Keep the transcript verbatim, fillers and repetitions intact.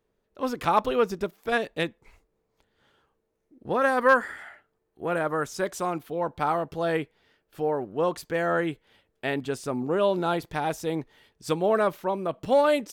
It wasn't Copley. It was a defense. It, whatever. Whatever. Six on four power play for Wilkes-Barre. And just some real nice passing. Zamorna from the point.